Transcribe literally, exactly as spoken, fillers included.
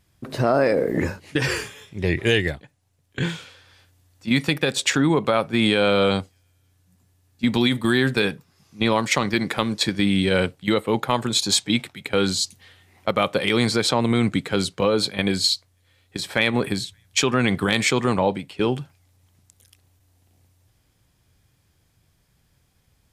I'm tired. there, there you go. Do you think that's true about the, uh, do you believe, Greer, that Neil Armstrong didn't come to the uh, U F O conference to speak because about the aliens they saw on the moon because Buzz and his his family, his children and grandchildren would all be killed?